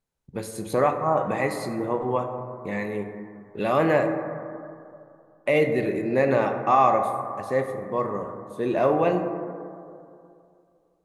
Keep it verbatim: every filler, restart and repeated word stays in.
بس بصراحة بحس إن هو يعني لو أنا قادر إن أنا أعرف أسافر بره في الأول،